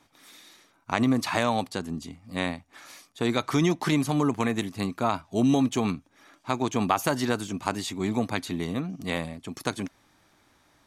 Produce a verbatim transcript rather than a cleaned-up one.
아니면 자영업자든지. 예. 저희가 근육크림 선물로 보내드릴 테니까 온몸 좀 하고 좀 마사지라도 좀 받으시고 일공팔칠 님. 예. 좀 부탁 좀.